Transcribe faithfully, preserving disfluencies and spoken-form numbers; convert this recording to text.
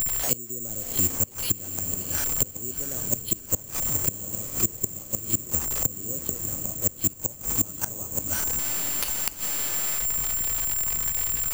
Endio Marochito, Permite ng Ochiko, Kimono Tukuma Ochiko, Onwoche ng Ochiko, Makarwa ko ba?